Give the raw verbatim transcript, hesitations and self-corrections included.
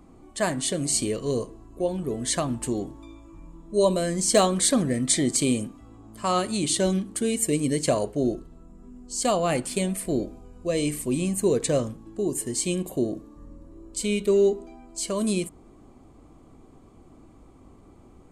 战胜邪恶，光荣上主。我们向圣人致敬，他一生追随你的脚步，孝爱天父，为福音作证，不辞辛苦。基督，求你